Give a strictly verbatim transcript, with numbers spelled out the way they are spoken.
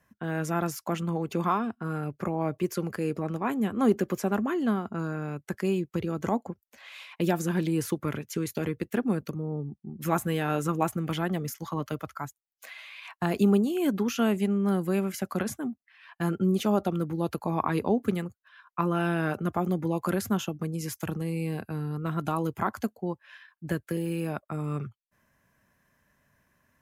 е, зараз з кожного утюга е, про підсумки і планування. Ну і типу, це нормально, е, такий період року. Я взагалі супер цю історію підтримую, тому власне я за власним бажанням і слухала той подкаст. Е, і мені дуже він виявився корисним. Е, нічого там не було такого eye-opening, але, напевно, було корисно, щоб мені зі сторони е, нагадали практику, де ти... Е,